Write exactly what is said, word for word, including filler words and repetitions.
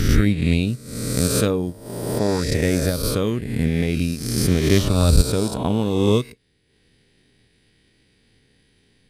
treat me. So for today's episode and maybe some additional episodes, I want to look